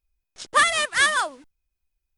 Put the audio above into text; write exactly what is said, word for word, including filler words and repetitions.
Punish arrow!